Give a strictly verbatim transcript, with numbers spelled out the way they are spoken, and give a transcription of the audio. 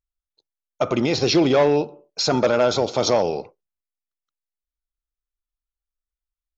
A primers de juliol sembraràs el fesol.